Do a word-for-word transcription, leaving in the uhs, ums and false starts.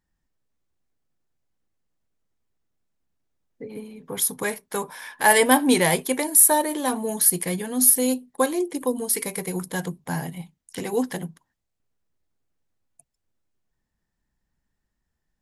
Sí, por supuesto. Además, mira, hay que pensar en la música. Yo no sé cuál es el tipo de música que te gusta a tus padres, que le gustan.